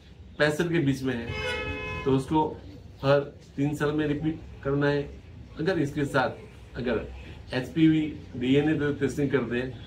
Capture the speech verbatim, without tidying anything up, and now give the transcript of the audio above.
पैंसठ के बीच में है तो उसको हर तीन साल में रिपीट करना है। अगर इसके साथ अगर H P V D N A testing करते हैं